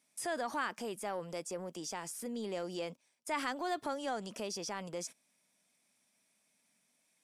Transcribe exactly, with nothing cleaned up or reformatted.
测的话可以在我们的节目底下私密留言。在韩国的朋友，你可以写下你的